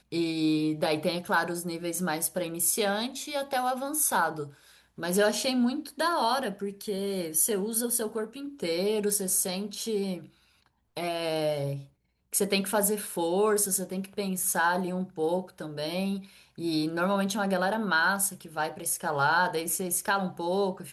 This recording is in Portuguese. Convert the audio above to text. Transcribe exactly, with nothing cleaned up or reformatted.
E daí tem, é claro, os níveis mais para iniciante e até o avançado. Mas eu achei muito da hora, porque você usa o seu corpo inteiro, você sente é, que você tem que fazer força, você tem que pensar ali um pouco também. E normalmente é uma galera massa que vai pra escalada, aí você escala um pouco,